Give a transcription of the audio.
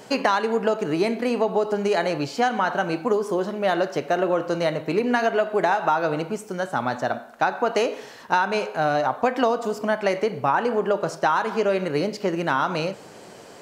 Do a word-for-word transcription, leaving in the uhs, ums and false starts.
టాలీవుడ్లోకి reentry ఇవ్వబోతుంది అనే విషయాలు మాత్రం ఇప్పుడు సోషల్ మీడియాలో చక్కర్లు కొడుతుంది అని ఫిలిం నగర్లో కూడా బాగా వినిపిస్తున్న సమాచారం. కాకపోతే ఆమె అప్పట్లో చూసుకున్నట్లయితే బాలీవుడ్లో ఒక స్టార్ హీరోయిన్ రేంజ్కి ఎదిగిన ఆమె